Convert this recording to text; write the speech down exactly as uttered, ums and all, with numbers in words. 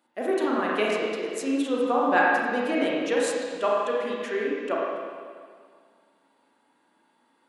Every time I get it, it seems to have gone back to the beginning, just Doctor Petrie, Doctor